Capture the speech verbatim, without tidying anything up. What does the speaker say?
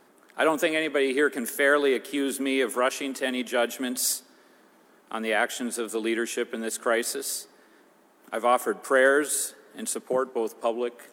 I don't think anybody here can fairly accuse me of rushing to any judgments on the actions of the leadership in this crisis. I've offered prayers and support, both public